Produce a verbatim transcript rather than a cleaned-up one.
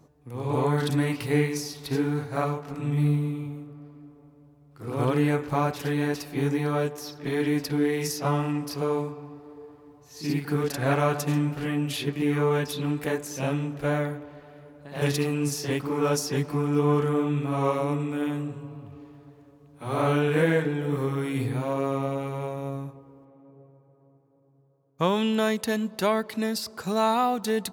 Lord, make haste to help me. Gloria Patri et Filio et Spiritui Sancto, sicut erat in principio et nunc et semper, et in saecula saeculorum. Amen. Alleluia. O night and darkness, clouded